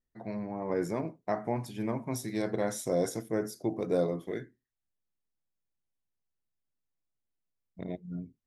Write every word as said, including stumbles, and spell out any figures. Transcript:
com uma lesão a ponto de não conseguir abraçar. Essa foi a desculpa dela, foi? É,